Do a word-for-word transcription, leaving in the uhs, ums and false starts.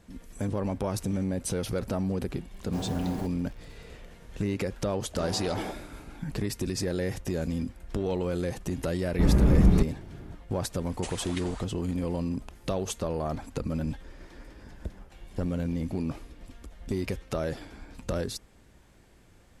en varmaan pahasti mene metsä, jos vertaa muitakin tämmöisiä niin kuin liiketaustaisia kristillisiä lehtiä, niin puoluelehtiin tai järjestölehtiin vastaavan kokoisiin julkaisuihin, jolloin on taustallaan tämmöinen tämmöinen niin kuin liike tai, tai